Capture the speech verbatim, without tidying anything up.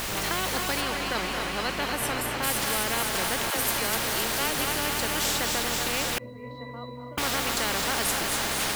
यथा उपरि उक्तं भवतः संस्थाद्वारा प्रदत्तस्य एकाधिकचतुश्शतं शेर् निवेशः उत्तमः विचारः अस्ति।